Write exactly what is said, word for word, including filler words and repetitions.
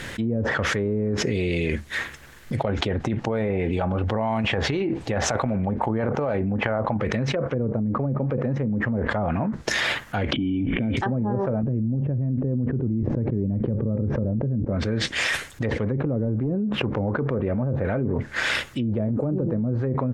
cafés, eh, cualquier tipo de, digamos, brunch, así, ya está como muy cubierto, hay mucha competencia, pero también como hay competencia hay mucho mercado, ¿no? Aquí, aquí como hay restaurantes, hay mucha gente, mucho turista que viene aquí a probar restaurantes, entonces, después de que lo hagas bien, supongo que podríamos hacer algo. Y ya en cuanto a temas de